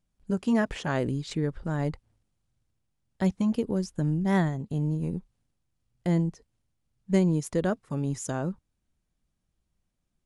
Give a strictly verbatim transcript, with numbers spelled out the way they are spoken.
Looking up shyly, she replied, "I think it was the man in you. And then you stood up for me so."